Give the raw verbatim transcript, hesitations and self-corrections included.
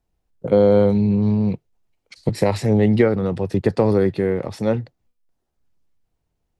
Euh, je crois que c'est Arsène Wenger, il en a porté quatorze avec euh, Arsenal.